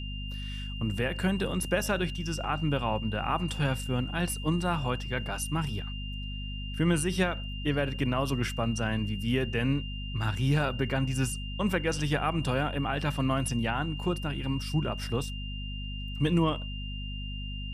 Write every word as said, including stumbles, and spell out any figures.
Und wer könnte uns besser durch dieses atemberaubende Abenteuer führen als unser heutiger Gast Maria? Ich bin mir sicher, ihr werdet genauso gespannt sein wie wir, denn Maria begann dieses unvergessliche Abenteuer im Alter von neunzehn Jahren, kurz nach ihrem Schulabschluss. Mit nur